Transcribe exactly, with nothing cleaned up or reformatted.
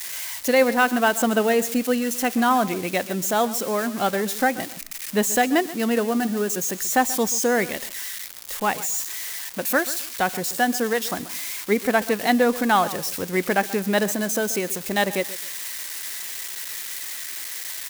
Today we're talking about some of the ways people use technology to get themselves or others pregnant. This segment, you'll meet a woman who is a successful surrogate. Twice. But first, Doctor Spencer Richland, reproductive endocrinologist with Reproductive Medicine Associates of Connecticut.